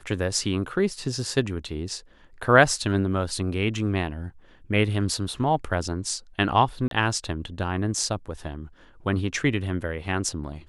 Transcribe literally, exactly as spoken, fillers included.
After this he increased his assiduities, caressed him in the most engaging manner, made him some small presents, and often asked him to dine and sup with him, when he treated him very handsomely.